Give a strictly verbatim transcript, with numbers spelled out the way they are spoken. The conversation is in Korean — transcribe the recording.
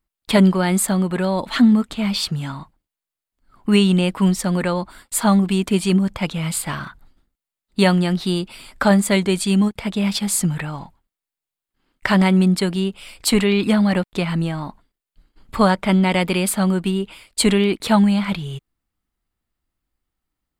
견고한 성읍으로 황묵해 하시며 외인의 궁성으로 성읍이 되지 못하게 하사 영영히 건설되지 못하게 하셨으므로 강한 민족이 주를 영화롭게 하며 포악한 나라들의 성읍이 주를 경외하리.